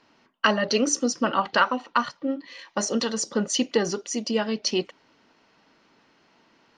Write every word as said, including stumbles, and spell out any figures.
Allerdings muss man auch darauf achten, was unter das Prinzip der Subsidiarität